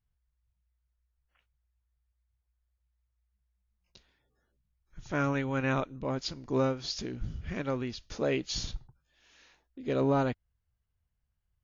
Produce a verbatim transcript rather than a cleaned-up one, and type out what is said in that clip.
I finally went out and bought some gloves to handle these plates. You get a lot of